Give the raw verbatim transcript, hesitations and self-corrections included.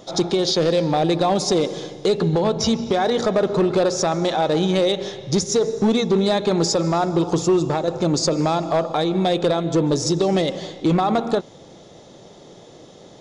के शहर मालेगांव से एक बहुत ही प्यारी खबर खुलकर सामने आ रही है, जिससे पूरी दुनिया के मुसलमान, बिलखुसूस भारत के मुसलमान और आइम्मा इकराम जो मस्जिदों में इमामत कर